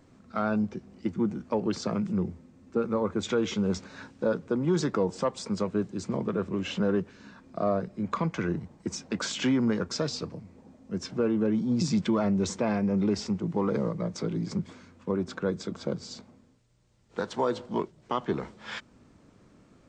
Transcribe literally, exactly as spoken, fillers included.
and it would always sound new. The, the orchestration is, the, the musical substance of it is not revolutionary. Uh, in contrary, it's extremely accessible. It's very, very easy to understand and listen to bolero. That's a reason for its great success. That's why it's popular.